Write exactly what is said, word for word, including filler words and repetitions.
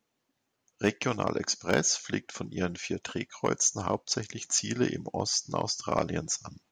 Regional Express fliegt von ihren vier Drehkreuzen hauptsächlich Ziele im Osten Australiens an.